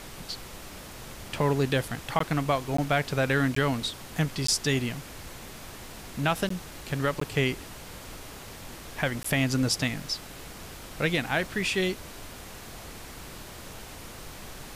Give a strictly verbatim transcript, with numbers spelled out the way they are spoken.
It's totally different. Talking about going back to that Aaron Jones empty stadium. Nothing can replicate having fans in the stands. But again, I appreciate